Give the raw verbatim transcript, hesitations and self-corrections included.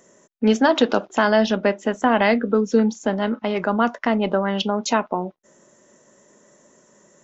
Nie znaczy to wcale, żeby Cezarek był złym synem, a jego matka niedołężną ciapą.